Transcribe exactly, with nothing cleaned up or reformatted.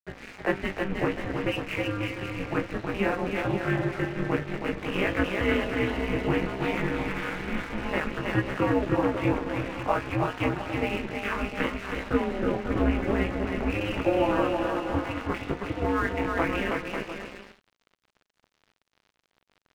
And and with the change, with the Seattle children, with with the Anderson, with with San Francisco, with you, are you getting the same treatment? So with we or for support and financial.